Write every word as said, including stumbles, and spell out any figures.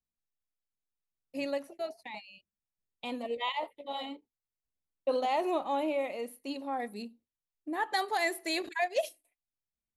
He looks a little strange. And the last one, the last one on here is Steve Harvey. Not them putting Steve Harvey.